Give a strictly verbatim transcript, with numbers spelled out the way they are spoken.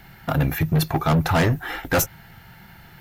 an einem Fitnessprogramm teil, das